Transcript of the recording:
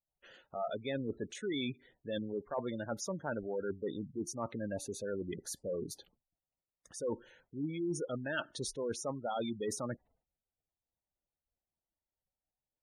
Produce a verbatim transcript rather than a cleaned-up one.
Uh, again, with the tree, then we're probably going to have some kind of order, but it's not going to necessarily be exposed. So we use a map to store some value based on a